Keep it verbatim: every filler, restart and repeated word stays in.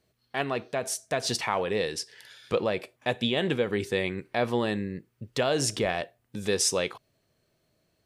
And like, that's, that's just how it is. But like at the end of everything, Evelyn does get this like